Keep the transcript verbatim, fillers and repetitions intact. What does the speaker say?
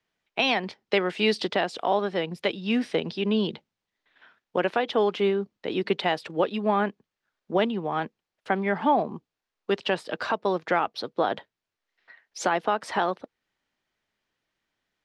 And they refuse to test all the things that you think you need. What if I told you that you could test what you want, when you want, from your home with just a couple of drops of blood? Cyphox Health